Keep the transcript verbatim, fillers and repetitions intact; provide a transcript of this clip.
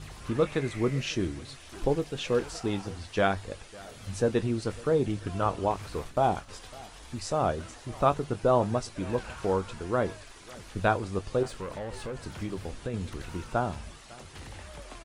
He looked at his wooden shoes, pulled at the short sleeves of his jacket, and said that he was afraid he could not walk so fast. Besides, he thought that the bell must be looked for to the right, for that was the place where all sorts of beautiful things were to be found.